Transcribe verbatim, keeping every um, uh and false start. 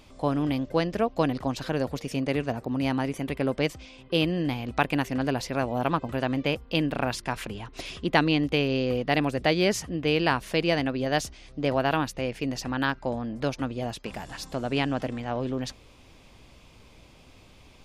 con un encuentro con el consejero de Justicia e Interior de la Comunidad de Madrid, Enrique López, en el Parque Nacional de la Sierra de Guadarrama, concretamente en Rascafría. Y también te daremos detalles de la Feria de Novilladas de Guadarrama este fin de semana con dos novilladas picadas. Todavía no ha terminado hoy lunes.